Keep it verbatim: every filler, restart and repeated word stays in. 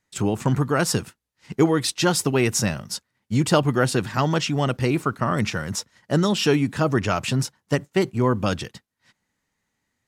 tool from Progressive. It works just the way it sounds. You tell Progressive how much you want to pay for car insurance, and they'll show you coverage options that fit your budget.